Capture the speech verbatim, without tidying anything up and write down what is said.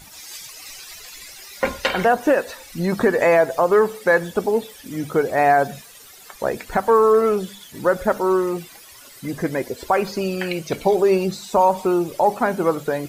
And that's it. You could add other vegetables. You could add, like, peppers, red peppers. You could make it spicy, chipotle, sauces, all kinds of other things.